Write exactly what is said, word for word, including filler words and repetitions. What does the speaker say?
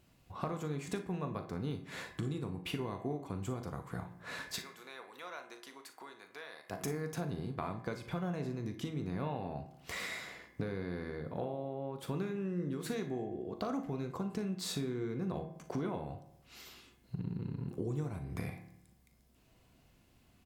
하루 종일 휴대폰만 봤더니 눈이 너무 피로하고 건조하더라고요. 지금 눈에 온열 안대 끼고 듣고 있는데 따뜻하니 마음까지 편안해지는 느낌이네요. 네, 어, 저는 요새 뭐 따로 보는 컨텐츠는 없고요. 음, 온열 안대.